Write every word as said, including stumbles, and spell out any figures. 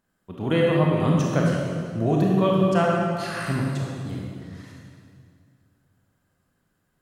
뭐 노래도 하고 연주까지 모든 걸 혼자 다 해먹죠. 예.